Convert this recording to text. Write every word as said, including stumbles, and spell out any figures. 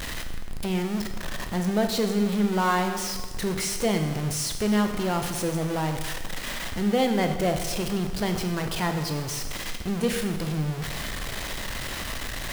And, as much as in him lies, to extend and spin out the offices of life, and then let death take me planting my cabbages, indifferent to him.